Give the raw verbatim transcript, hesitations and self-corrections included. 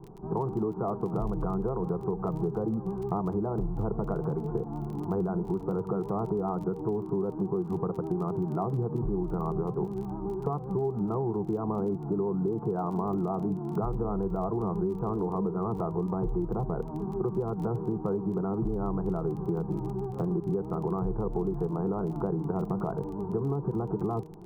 ત્રણ કિલો ચારસો ગ્રામ ગાંજાનો જથ્થો કબજે કરી આ મહિલાની ધરપકડ કરી છે. મહિલાની પૂછપરછ કરતા તે આ જથ્થો સુરતની કોઈ ઝૂંપડપટ્ટીમાંથી લાવી હતી તેવું જણાવ્યું હતું. સાતસો નવ રૂપિયામાં એક કિલો લેખે આ માલ લાવી ગાંજા અને દારૂના વેચાણનો હબ ગણાતા ગુલબાઈ ટેકરા પર રૂપિયા દસની પડીકી બનાવીને આ મહિલા વેચતી હતી. એનડીપીએસના ગુના હેઠળ પોલીસે મહિલાની કરી ધરપકડ. જમના કેટલા કેટલાક